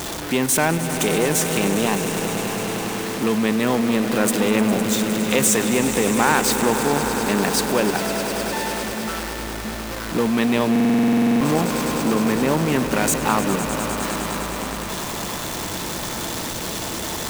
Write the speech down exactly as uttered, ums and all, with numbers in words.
Piensan que es genial. Lo meneo mientras leemos. Es el diente más flojo en la escuela. Lo meneo, lo meneo mientras hablo.